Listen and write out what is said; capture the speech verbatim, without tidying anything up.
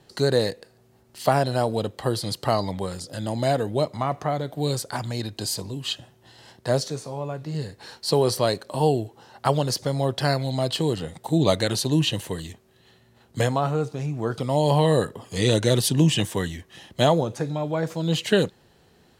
good at finding out what a person's problem was. And no matter what my product was, I made it the solution. That's just all I did. So it's like, oh, I want to spend more time with my children. Cool, I got a solution for you. Man, my husband, he working all hard. Hey, I got a solution for you. Man, I want to take my wife on this trip.